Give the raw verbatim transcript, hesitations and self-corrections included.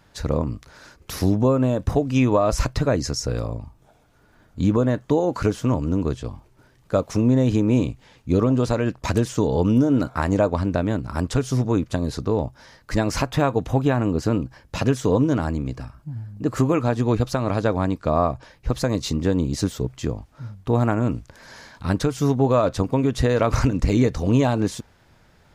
처럼 두 번의 포기와 사퇴가 있었어요. 이번에 또 그럴 수는 없는 거죠. 그러니까 국민의힘이 여론조사를 받을 수 없는 안이라고 한다면 안철수 후보 입장에서도 그냥 사퇴하고 포기하는 것은 받을 수 없는 안입니다. 근데 그걸 가지고 협상을 하자고 하니까 협상의 진전이 있을 수 없죠. 또 하나는 안철수 후보가 정권교체라고 하는 대의에 동의할 수